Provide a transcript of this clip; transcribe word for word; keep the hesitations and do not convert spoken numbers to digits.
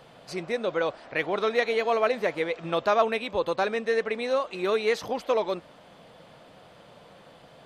sintiendo, pero recuerdo el día que llegó al Valencia que notaba un equipo totalmente deprimido y hoy es justo lo contrario.